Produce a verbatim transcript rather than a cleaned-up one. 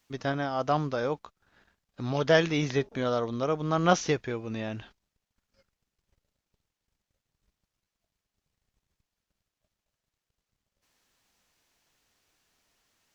Bir tane adam da yok. E, Model de izletmiyorlar bunlara. Bunlar nasıl yapıyor bunu yani?